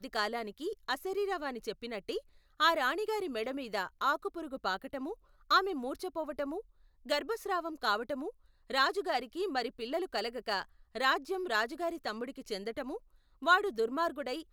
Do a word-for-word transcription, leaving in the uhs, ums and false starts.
కొద్దికాలానికి అశరీరవాణి చెప్పినట్టే ఆ రాణిగారి మెడమీద ఆకుపురుగు పాకటమూ ఆమె మూర్ఛపోవటమూ గర్భస్రావం కావటమూ రాజుగారికి మరి పిల్లలు కలగక రాజ్యం రాజుగారి తమ్ముడికి చెందటమూ వాడు దుర్మార్గుడై.